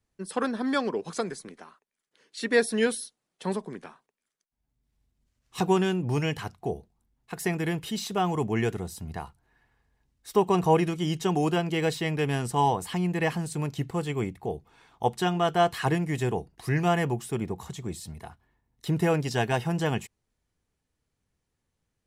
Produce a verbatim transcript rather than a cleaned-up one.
서른한 명으로 확산됐습니다. 씨비에스 뉴스 정석구입니다. 학원은 문을 닫고 학생들은 피시방으로 몰려들었습니다. 수도권 거리두기 이 점 오 단계가 시행되면서 상인들의 한숨은 깊어지고 있고 업장마다 다른 규제로 불만의 목소리도 커지고 있습니다. 김태현 기자가 현장을